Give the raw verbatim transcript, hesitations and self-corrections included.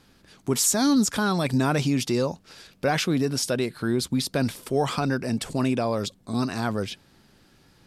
which sounds kind of like not a huge deal, but actually we did the study at Cruise. We spend four hundred twenty dollars on average